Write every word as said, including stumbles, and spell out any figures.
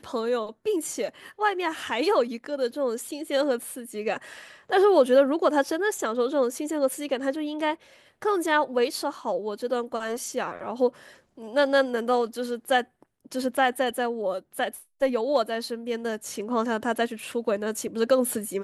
朋友，并且外面还有一个的这种新鲜和刺激感。但是我觉得，如果他真的享受这种新鲜和刺激感，他就应该更加维持好我这段关系啊。然后，那那难道就是在就是在在在我在在有我在身边的情况下，他再去出轨，那岂不是更刺激吗？